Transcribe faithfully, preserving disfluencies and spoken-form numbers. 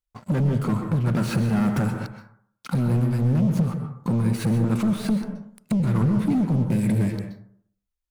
L'amico per la passeggiata. Alle nove e mezzo, come se nulla fosse, andarono fino con Perle.